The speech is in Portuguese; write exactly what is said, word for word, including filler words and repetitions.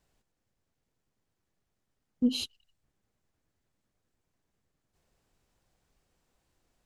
Ixi.